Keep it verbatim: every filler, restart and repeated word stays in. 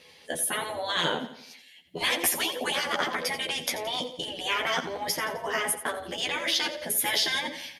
Some love. Next week, we have the opportunity to meet Iliana Musa, who has a leadership position